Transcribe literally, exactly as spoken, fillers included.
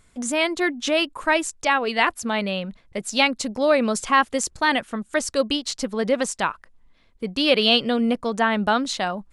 Xander J. Christ Dowie, that's my name, that's yanked to glory most half this planet from Frisco Beach to Vladivostok. The deity ain't no nickel-dime bum show.